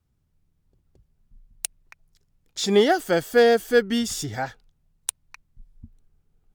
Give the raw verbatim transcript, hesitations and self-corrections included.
Kyiniiɛ fɛfɛɛfɛ bi si ha.